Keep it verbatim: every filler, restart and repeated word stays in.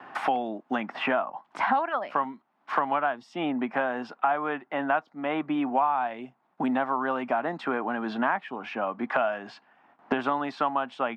full-length show. Totally. From from what I've seen, because I would, and that's maybe why we never really got into it when it was an actual show, because there's only so much, like,